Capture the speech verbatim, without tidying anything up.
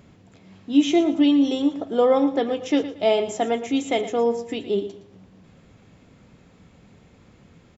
Yishun Green Link Lorong Temechut and Cemetry Central Street eight